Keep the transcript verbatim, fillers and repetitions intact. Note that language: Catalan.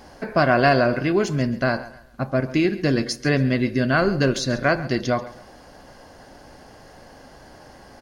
Paral·lel al riu esmentat, a partir de l'extrem meridional del Serrat de Joc.